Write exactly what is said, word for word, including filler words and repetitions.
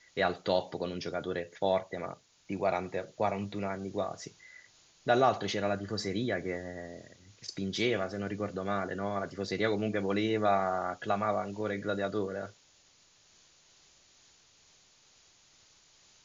è al top con un giocatore forte, ma di quaranta, quarantuno anni quasi. Dall'altro c'era la tifoseria che, che spingeva, se non ricordo male, no? La tifoseria comunque voleva, acclamava ancora il gladiatore.